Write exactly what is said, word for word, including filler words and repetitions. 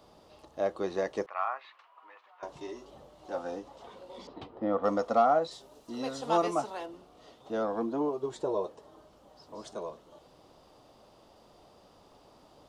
Ecco já aqui atrás, como este que está aqui, já vê. Tem o ramo atrás e como é que chamava esse ramo? Que é o ramo do, do estalote. O estalote.